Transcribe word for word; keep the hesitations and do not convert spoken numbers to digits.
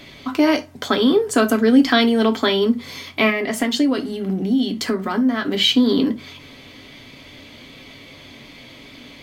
Pocket plane. So it's a really tiny little plane, and essentially what you need to run that machine